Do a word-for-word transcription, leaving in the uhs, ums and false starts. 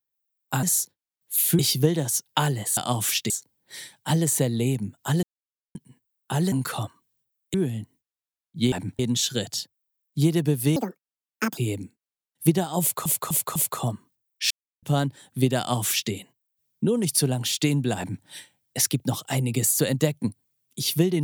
alles. Ich will, dass alles aufsteht. Alles erleben, alles alle kommen, fühlen, jeden Schritt, jede Bewegung abheben, wieder auf Kopf, Kopf, Kopf kommen, schippern, wieder aufstehen. Nur nicht zu lang stehen bleiben. Es gibt noch einiges zu entdecken. Ich will den